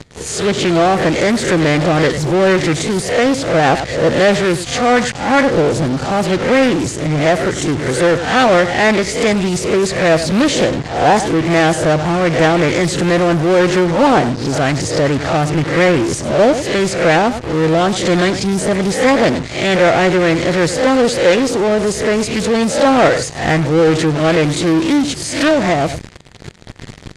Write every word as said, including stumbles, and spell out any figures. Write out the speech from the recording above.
switching off an instrument on its Voyager two spacecraft that measures charged particles and cosmic rays in an effort to preserve power and extend the spacecraft's mission. Last week, NASA powered down an instrument on Voyager one designed to study cosmic rays. Both spacecraft were launched in nineteen seventy-seven and are either in interstellar space or the space between stars, and Voyager one and two each still have